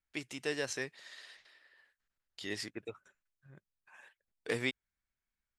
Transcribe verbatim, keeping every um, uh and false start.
Pistita ya sé. Quiere decir que te- es